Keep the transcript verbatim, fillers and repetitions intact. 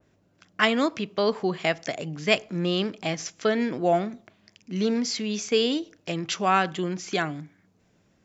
I know people who have the exact name as Fann Wong Lim Swee Say and Chua Joon Siang